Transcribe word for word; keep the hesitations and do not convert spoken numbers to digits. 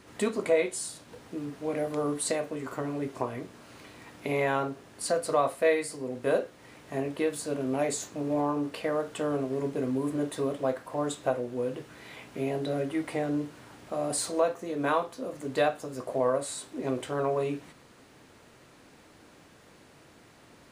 duplicates whatever sample you're currently playing and sets it off phase a little bit, and it gives it a nice warm character and a little bit of movement to it like a chorus pedal would. And uh, you can uh, select the amount of the depth of the chorus internally.